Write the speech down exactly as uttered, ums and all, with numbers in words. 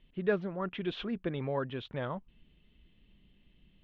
He doesn't want you to sleep anymore just now.